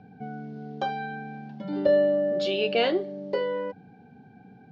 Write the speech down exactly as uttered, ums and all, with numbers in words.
G again,